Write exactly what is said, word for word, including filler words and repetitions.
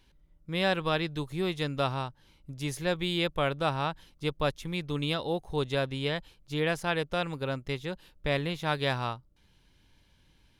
में हर बारी दुखी होई जंदा हा जिसलै बी एह् पढ़दा हा जे पच्छमी दुनिया ओह् खोजा दी ऐ जेह्ड़ा साढ़े धर्म ग्रंथें च पैह्‌लें शा गै हा।